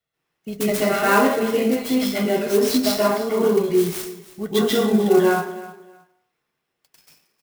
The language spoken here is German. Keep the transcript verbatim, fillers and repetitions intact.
Die Zentrale befindet sich in der größten Stadt Burundis, Bujumbura.